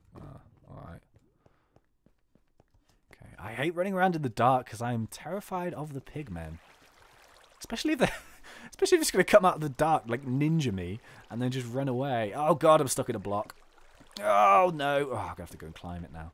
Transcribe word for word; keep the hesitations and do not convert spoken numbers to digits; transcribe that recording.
Uh, Alright. Okay. I hate running around in the dark because I'm terrified of the pigmen. Especially if they're... Especially if it's going to come out of the dark, like ninja me, and then just run away. Oh god, I'm stuck in a block. Oh no. Oh, I'm going to have to go and climb it now.